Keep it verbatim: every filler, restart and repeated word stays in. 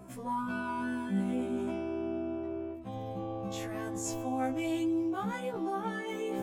fly, transforming my life.